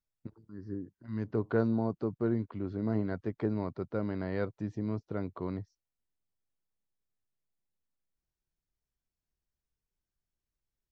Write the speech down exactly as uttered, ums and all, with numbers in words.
Uy, sí, me toca en moto, pero incluso imagínate que en moto también hay hartísimos trancones.